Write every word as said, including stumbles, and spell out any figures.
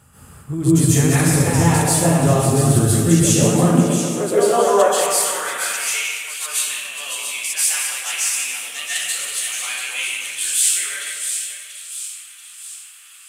Who's, Who's gymnastic attacks fend off Windsor's creep show money? There's no direction.